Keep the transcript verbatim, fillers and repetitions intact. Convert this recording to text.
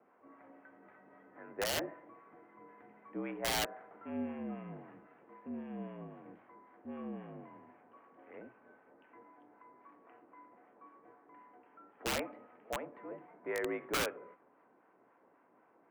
And then, do we have hmm, hmm, hmm, okay? Point, point to it. Very good.